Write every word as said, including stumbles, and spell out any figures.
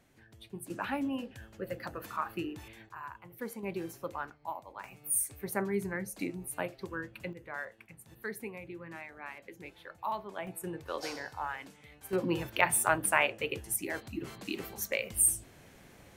which you can see behind me, with a cup of coffee. Uh, and the first thing I do is flip on all the lights. For some reason, our students like to work in the dark. And so the first thing I do when I arrive is make sure all the lights in the building are on, so that when we have guests on site, they get to see our beautiful, beautiful space.